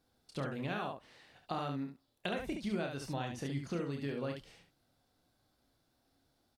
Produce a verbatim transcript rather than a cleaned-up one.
starting out. Um, and I think you have this mindset. You clearly do. Like,